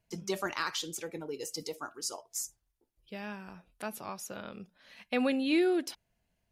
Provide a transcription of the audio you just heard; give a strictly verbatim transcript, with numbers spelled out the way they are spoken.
to different actions that are going to lead us to different results. Yeah, that's awesome. And when you t-